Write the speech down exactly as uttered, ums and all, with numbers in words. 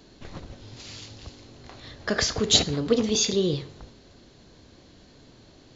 как скучно но будет веселее